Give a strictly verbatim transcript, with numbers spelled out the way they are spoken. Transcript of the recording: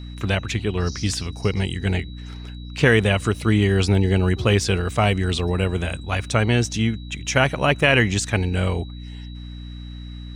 for that particular piece of equipment, you're going to carry that for three years and then you're going to replace it, or five years or whatever that lifetime is. Do you, do you track it like that, or you just kind of know?